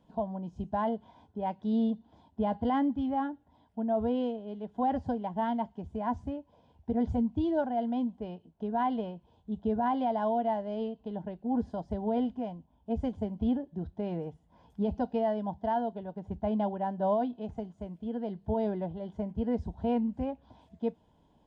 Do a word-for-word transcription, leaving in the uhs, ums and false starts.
municipal de aquí, de Atlántida. Uno ve el esfuerzo y las ganas que se hace, pero el sentido realmente que vale y que vale a la hora de que los recursos se vuelquen es el sentir de ustedes. Y esto queda demostrado que lo que se está inaugurando hoy es el sentir del pueblo, es el sentir de su gente, que